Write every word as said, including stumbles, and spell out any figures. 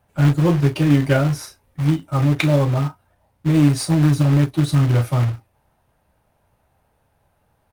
Un groupe de Cayugas vit en Oklahoma, mais ils sont désormais tous anglophones.